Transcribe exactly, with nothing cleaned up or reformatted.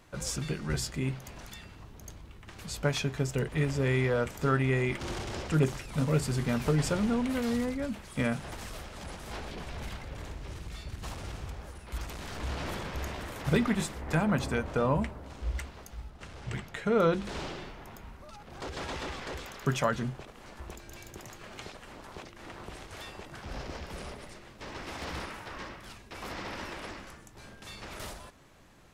That's a bit risky. Especially because there is a uh, thirty-eight, thirty, no, what is this again? thirty-seven millimeter again? Yeah. I think we just damaged it though. We could. We're charging.